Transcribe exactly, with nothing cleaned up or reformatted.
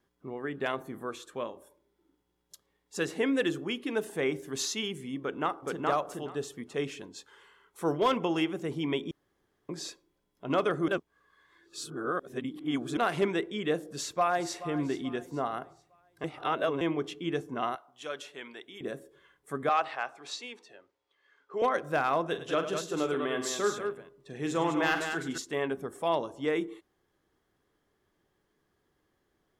And we'll read down through verse twelve. It says, "Him that is weak in the faith receive ye, but not but to doubtful not, disputations. For one believeth that he may eat things, another who that he was not him that eateth, despise him that eateth not. On him which eateth not, judge him that eateth, for God hath received him. Who art thou that judgest another man's servant? To his own master he standeth or falleth. Yea,